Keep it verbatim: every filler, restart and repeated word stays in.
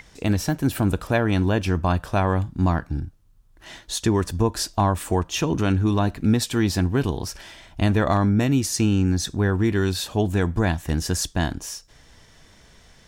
In a sentence from the Clarion Ledger by Clara Martin, Stewart's books are for children who like mysteries and riddles, and there are many scenes where readers hold their breath in suspense.